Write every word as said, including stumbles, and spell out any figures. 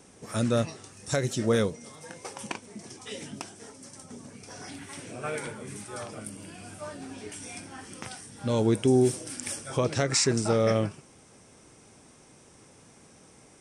and the package well. Now we do protection the